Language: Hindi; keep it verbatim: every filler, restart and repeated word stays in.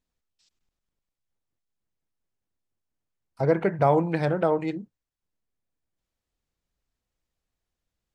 अगर कट डाउन है ना, डाउन हिल